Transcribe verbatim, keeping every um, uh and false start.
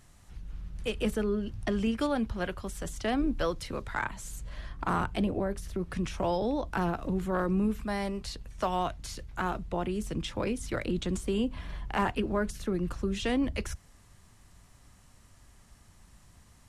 It is a, a legal and political system built to oppress. Uh, and it works through control uh, over movement, thought, uh, bodies, and choice, your agency. Uh, it works through inclusion, exclusion.